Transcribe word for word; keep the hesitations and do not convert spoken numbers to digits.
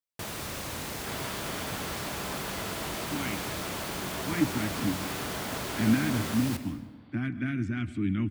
Twice, twice actually, and that is no fun. That that is absolutely no